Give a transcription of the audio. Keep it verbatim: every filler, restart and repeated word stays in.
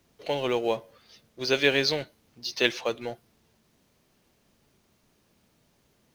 Prendre le roi. Vous avez raison, dit-elle froidement.